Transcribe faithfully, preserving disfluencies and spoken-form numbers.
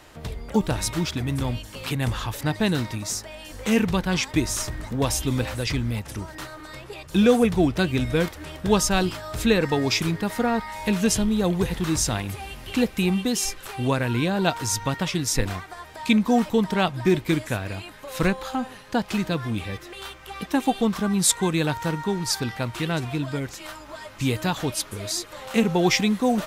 U taħsbux li minnhom kien hemm ħafna penalties, erbatax biss waslu mill-ħdax-il metru. L-ewwel gowl ta' Gilbert wasal fl-erba' u għoxrin ta' Frar elf design wieħed u design, tliet ijiem biss wara li għalaq żbatax-il sena. Kien gowl kontra Birkirkara f'rebħa ta' tlieta b'wieħed. Tafu kontra min skorja l-aktar goals fil-kampjonat Gilbert? Pieta Hotspurs, erba' u għoxrin gowl